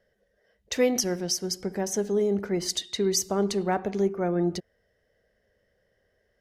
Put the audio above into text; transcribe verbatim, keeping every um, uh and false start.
Train service was progressively increased to respond to rapidly growing demand.